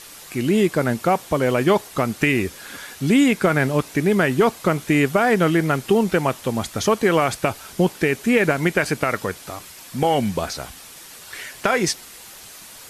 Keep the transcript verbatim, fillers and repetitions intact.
Liikanen kappaleella Jokkantii. Liikanen otti nimen Jokkantii Väinölinnan tuntemattomasta sotilaasta, mutta ei tiedä, mitä se tarkoittaa. Mombasa. Tais...